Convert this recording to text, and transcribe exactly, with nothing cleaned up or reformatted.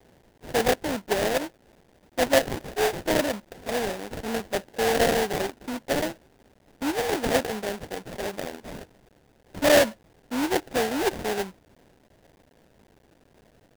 So what they did is that once they started paying some of the poorer white people, even the white indentured servants, to be the police or